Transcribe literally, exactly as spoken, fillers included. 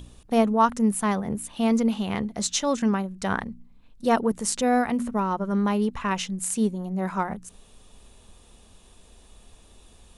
They had walked in silence, hand in hand, as children might have done, yet with the stir and throb of a mighty passion seething in their hearts.